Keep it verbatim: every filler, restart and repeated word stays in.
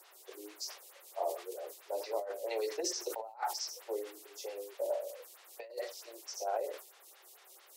Um, you know, not too hard. Anyways, this is the glass where you can change the bed heat side.